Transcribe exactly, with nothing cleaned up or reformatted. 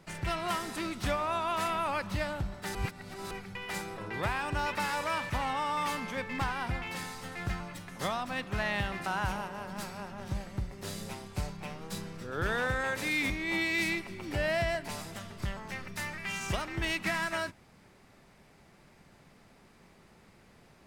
Belong to Georgia, around about a hundred miles from Atlanta. Early evening, sun began to